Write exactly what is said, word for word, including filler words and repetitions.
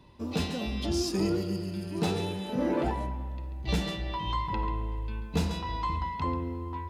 Don't you see?